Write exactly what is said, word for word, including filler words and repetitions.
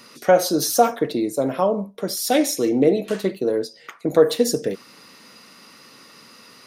presses Socrates on how precisely many particulars can participate